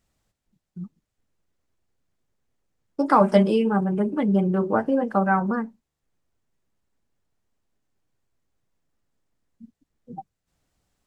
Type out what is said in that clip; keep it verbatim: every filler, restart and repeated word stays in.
Cái cầu tình yêu mà mình đứng mình nhìn được qua phía bên cầu rồng á.